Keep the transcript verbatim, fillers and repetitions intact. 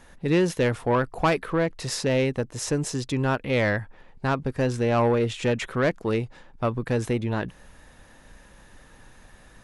It is, therefore, quite correct to say that the senses do not err, not because they always judge correctly, but because they do not